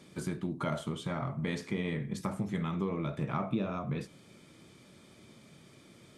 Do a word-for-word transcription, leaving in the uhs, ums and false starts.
desde tu caso? O sea, ¿ves que está funcionando la terapia? ¿Ves